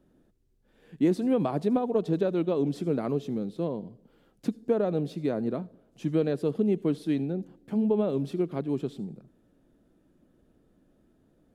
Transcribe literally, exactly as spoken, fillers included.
예수님은 마지막으로 제자들과 음식을 나누시면서 특별한 음식이 아니라 주변에서 흔히 볼 수 있는 평범한 음식을 가져오셨습니다.